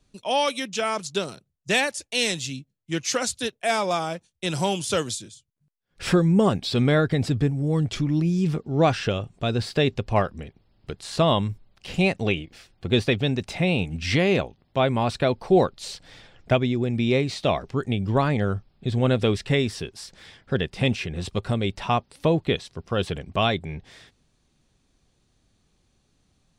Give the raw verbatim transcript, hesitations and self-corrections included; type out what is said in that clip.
all your jobs done. That's Angie, your trusted ally in home services. For months, Americans have been warned to leave Russia by the State Department, but some can't leave because they've been detained, jailed by Moscow courts. W N B A star Brittany Griner is one of those cases. Her detention has become a top focus for President Biden.